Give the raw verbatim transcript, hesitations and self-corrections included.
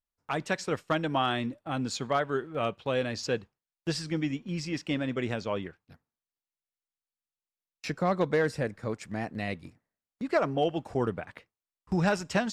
I texted a friend of mine on the Survivor uh, play, and I said, this is going to be the easiest game anybody has all year. Yeah. Chicago Bears head coach Matt Nagy. You've got a mobile quarterback who has a ten-